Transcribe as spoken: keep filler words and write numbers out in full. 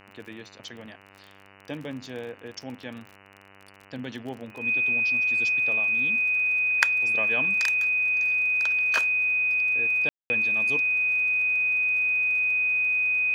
kiedy jest, a czego nie. Ten będzie członkiem, ten będzie głową Komitetu Łączności ze Szpitalami. Pozdrawiam. Ten będzie nadzorcą.